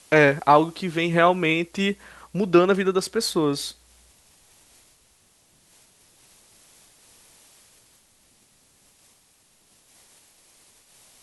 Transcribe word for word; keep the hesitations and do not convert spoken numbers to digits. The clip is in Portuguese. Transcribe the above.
É algo que vem realmente mudando a vida das pessoas.